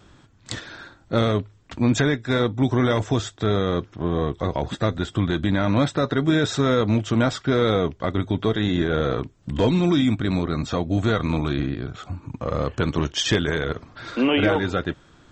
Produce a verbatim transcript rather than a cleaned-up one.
Uh, înțeleg că lucrurile au fost, uh, au stat destul de bine anul ăsta. Trebuie să mulțumească agricultorii uh, Domnului, în primul rând, sau guvernului uh, pentru cele nu, realizate. Eu...